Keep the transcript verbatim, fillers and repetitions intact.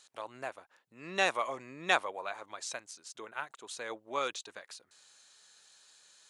And I'll never, never, oh never will I have my senses do an act or say a word to vex him.